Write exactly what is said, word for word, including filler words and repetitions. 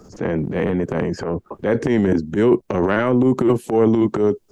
than, than anything. So that team is built around Luka, for Luka,